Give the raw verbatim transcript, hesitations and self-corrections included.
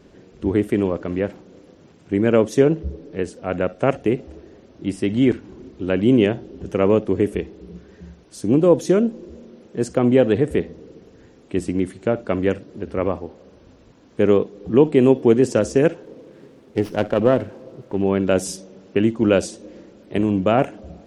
tu jefe no va a cambiar. Primera opción es adaptarte y seguir la línea de trabajo de tu jefe. Segunda opción es cambiar de jefe, que significa cambiar de trabajo. Pero lo que no puedes hacer es acabar, como en las películas, en un bar